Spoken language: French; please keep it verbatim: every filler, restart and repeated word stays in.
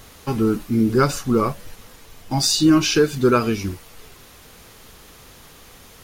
de Nga Foula, ancien chef de la région.